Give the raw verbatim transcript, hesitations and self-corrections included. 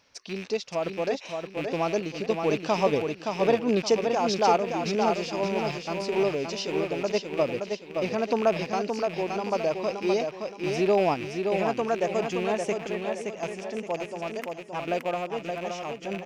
Skill test হওয়ার পরে তোমাদের লিখিত পরীক্ষা হবে। এবার একটু নিচের দিকে আসলে আরো বিভিন্ন যে সকল ভ্যাকান্সিগুলো রয়েছে সেগুলো তোমরা দেখতে পাবে। এখানে তোমরা ভ্যাকান্সি তোমরা কোড নাম্বার দেখো এ জিরো ওয়ান। এখানে তোমরা দেখো জুনিয়র সেক্টর অ্যাসিস্ট্যান্ট পদে তোমাদের অ্যাপ্লাই করা হবে, যেখানে সাতজন